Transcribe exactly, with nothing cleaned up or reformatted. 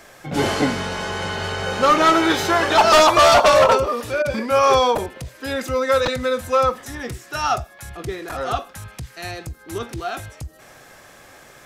No, not in his shirt! No! No! No! Phoenix, we only got eight minutes left. Phoenix, stop! Okay, now right. Up and look left.